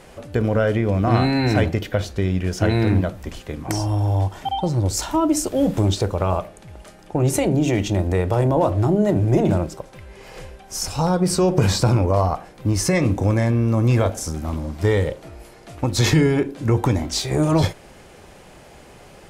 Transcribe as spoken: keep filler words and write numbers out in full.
ってもらえるような最適化しているサイトになってきています。まずサービスオープンしてからこのにせんにじゅういちねんでバイマは何年目になるんですか？サービスオープンしたのがにせんごねんのにがつなのでもうじゅうろくねん。じゅうろく